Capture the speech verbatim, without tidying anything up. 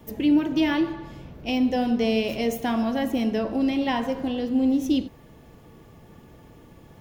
primordial, en donde estamos haciendo un enlace con los municipios